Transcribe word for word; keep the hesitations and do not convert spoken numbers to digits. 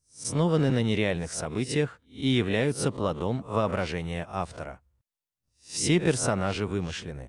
основаны на нереальных событиях и являются плодом воображения автора. Все персонажи вымышлены.